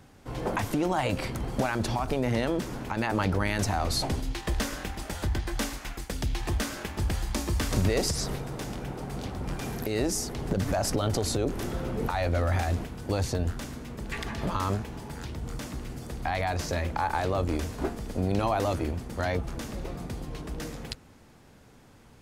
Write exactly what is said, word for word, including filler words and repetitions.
I feel like when I'm talking to him, I'm at my grand's house. This is the best lentil soup I have ever had. Listen, Mom, I gotta say, I, I love you. You know I love you, right?